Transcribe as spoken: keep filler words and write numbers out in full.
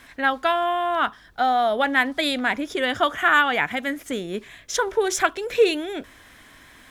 แล้วก็เอ่อวันนั้นธีมอ่ะที่คิดไว้คร่าวๆอยากให้เป็นสีชมพูช็อกกิ้งพิงค์